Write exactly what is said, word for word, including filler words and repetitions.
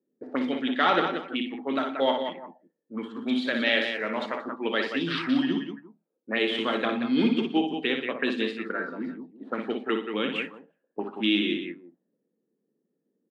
questão complicada, porque quando a COP, no segundo semestre, a nossa cúpula vai ser em julho, né? Isso vai dar muito pouco tempo para a presidência do Brasil. Isso é um pouco preocupante, porque